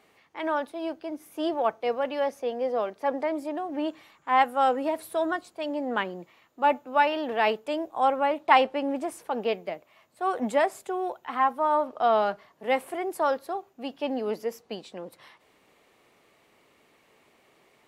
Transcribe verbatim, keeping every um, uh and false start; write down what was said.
and also you can see whatever you are saying is all. Sometimes you know we have uh, we have so much thing in mind, but while writing or while typing we just forget that. So just to have a uh, reference also we can use the speech notes.